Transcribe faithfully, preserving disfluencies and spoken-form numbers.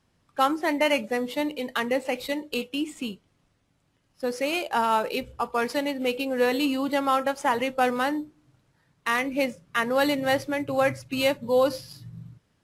comes under exemption in under section eighty C. So say uh, if a person is making really huge amount of salary per month and his annual investment towards P F goes